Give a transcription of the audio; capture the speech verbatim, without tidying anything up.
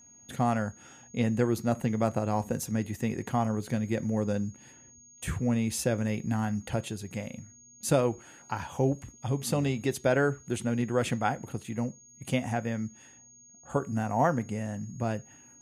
Connor, and there was nothing about that offense that made you think that Connor was going to get more than twenty-seven, eight, nine touches a game. So I hope I hope Sony gets better. There's no need to rush him back because you don't you can't have him hurting that arm again. But